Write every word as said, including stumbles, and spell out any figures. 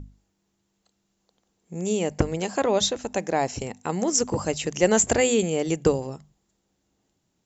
нет у меня хорошие фотографии а музыку хочу для настроения ледово